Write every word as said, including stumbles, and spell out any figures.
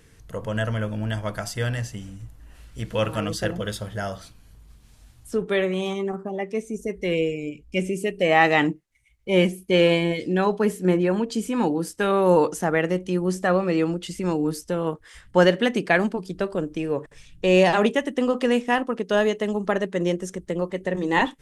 proponérmelo como unas vacaciones y, y poder Ay, conocer ojalá. por esos lados. Súper bien, ojalá que sí se te, que sí se te hagan. Este, no, pues me dio muchísimo gusto saber de ti, Gustavo, me dio muchísimo gusto poder platicar un poquito contigo. Eh, ahorita te tengo que dejar porque todavía tengo un par de pendientes que tengo que terminar,